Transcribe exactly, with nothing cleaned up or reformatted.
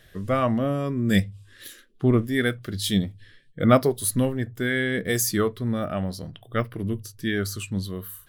Да, ама не. Поради ред причини. Едната от основните е ес и о-то на Amazon. Когато продуктът ти е всъщност в